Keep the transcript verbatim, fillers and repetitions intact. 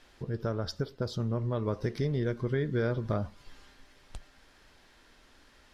Eta lastertasun normal batekin irakurri behar da.